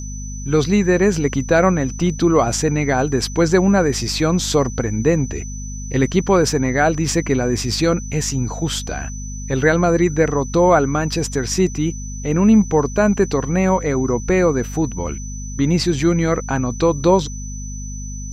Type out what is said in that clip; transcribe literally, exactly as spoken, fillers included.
Los líderes le quitaron el título a Senegal después de una decisión sorprendente. El equipo de Senegal dice que la decisión es injusta. El Real Madrid derrotó al Manchester City en un importante torneo europeo de fútbol. Vinicius Junior anotó dos